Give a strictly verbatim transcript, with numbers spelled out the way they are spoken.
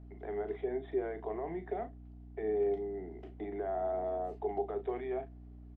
emergencia económica eh, y la convocatoria